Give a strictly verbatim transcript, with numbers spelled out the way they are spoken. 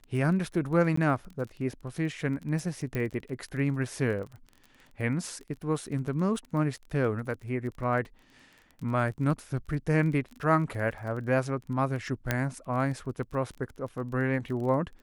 He understood well enough that his position necessitated extreme reserve. Hence, it was in the most modest tone that he replied, "Might not the pretended drunkard have dazzled Mother Chupin's eyes with the prospect of a brilliant reward,